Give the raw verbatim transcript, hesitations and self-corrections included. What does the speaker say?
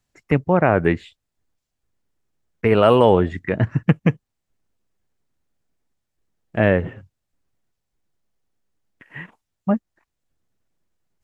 temporadas, pela lógica. É. Mas,